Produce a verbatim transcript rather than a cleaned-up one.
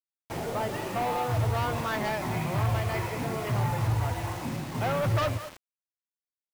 My collar around my head, around my neck isn't really helping that much. I don't know.